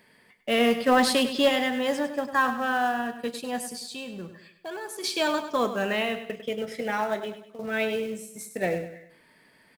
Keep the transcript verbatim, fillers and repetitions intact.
É, que eu achei que era a mesma que eu tava, que eu tinha assistido. Eu não assisti ela toda, né? Porque no final ali ficou mais estranho.